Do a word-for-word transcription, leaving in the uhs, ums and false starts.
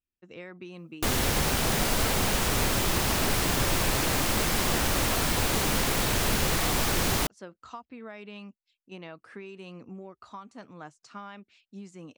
with Airbnb. So copywriting, you know, creating more content in less time, using